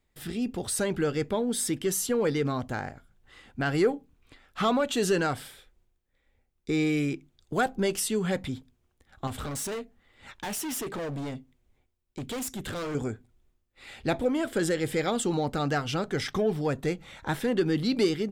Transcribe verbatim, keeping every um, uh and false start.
Free pour simple réponse, c'est question élémentaire. Mario, how much is enough? Et what makes you happy? En français, assez c'est combien? Et qu'est-ce qui te rend heureux? La première faisait référence au montant d'argent que je convoitais afin de me libérer